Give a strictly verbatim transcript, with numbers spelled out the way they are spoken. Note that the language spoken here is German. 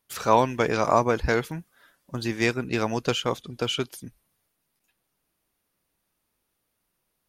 Frauen bei ihrer Arbeit helfen und sie während ihrer Mutterschaft unterstützen.